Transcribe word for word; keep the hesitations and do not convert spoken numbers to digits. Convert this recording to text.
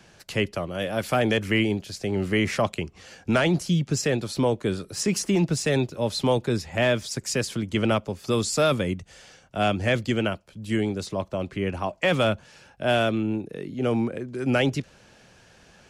Cape Town. I, I find that very interesting and very shocking. ninety percent of smokers, sixteen percent of smokers have successfully given up, of those surveyed, um, have given up during this lockdown period. However, um, you know, ninety